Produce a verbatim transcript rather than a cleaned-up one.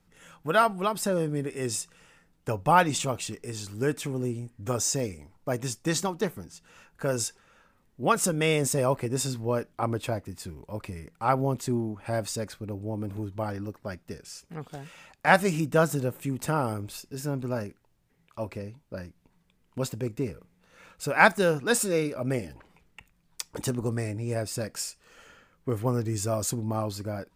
What I'm what I'm saying is the body structure is literally the same. Like there's there's no difference. Because once a man say, okay, this is what I'm attracted to. Okay, I want to have sex with a woman whose body looks like this. Okay. After he does it a few times, it's gonna be like, okay, like, what's the big deal? So after, let's say a man, a typical man, he has sex with one of these uh, supermodels that got